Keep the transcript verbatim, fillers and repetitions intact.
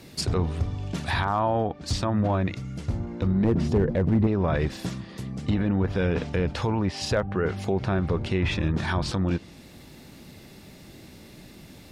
of how someone amidst their everyday life, even with a, a totally separate full-time vocation, how someone is